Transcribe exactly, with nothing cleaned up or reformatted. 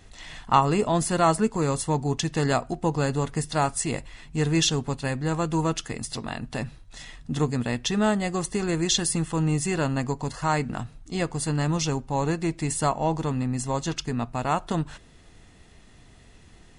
Ali on se razlikuje od svog učitelja u pogledu orkestracije, jer više upotrebljava duvačke instrumente. Drugim rečima, njegov stil je više simfoniziran nego kod Haydna, iako se ne može uporediti sa ogromnim izvođačkim aparatom